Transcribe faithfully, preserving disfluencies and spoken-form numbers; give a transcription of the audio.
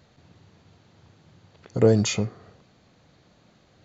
раньше